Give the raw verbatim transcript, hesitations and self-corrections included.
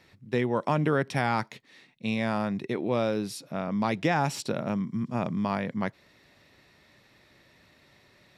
They were under attack, and it was uh, my guest, um, uh, my my